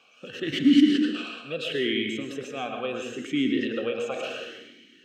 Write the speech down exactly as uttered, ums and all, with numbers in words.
Ministry, seven sixty-nine, the way to succeed in the way to succeed.